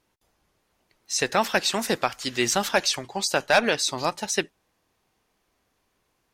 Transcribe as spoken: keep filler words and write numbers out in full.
Cette infraction fait partie des infractions constatables sans interception.